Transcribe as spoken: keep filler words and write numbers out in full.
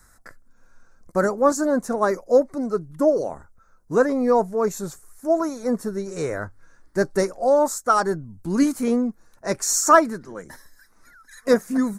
But it wasn't until I opened the door, letting your voices fully into the air, that they all started bleating excitedly. If you've